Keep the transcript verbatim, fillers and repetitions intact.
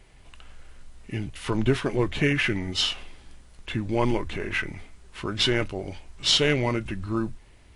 in, from different locations to one location. For example, say I wanted to group